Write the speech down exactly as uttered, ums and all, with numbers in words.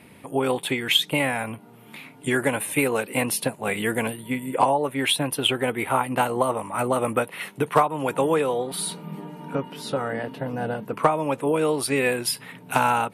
oil to your skin, you're going to feel it instantly. You're going to, you, all of your senses are going to be heightened. I love them. I love them. But the problem with oils, oops, sorry, I turned that up. The problem with oils is, uh,